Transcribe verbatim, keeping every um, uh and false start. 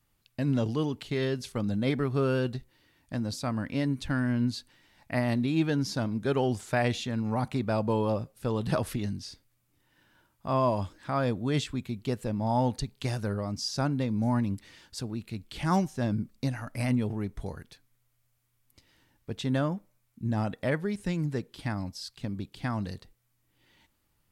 and the little kids from the neighborhood and the summer interns and even some good old-fashioned Rocky Balboa Philadelphians. Oh, how I wish we could get them all together on Sunday morning so we could count them in our annual report. But you know, not everything that counts can be counted.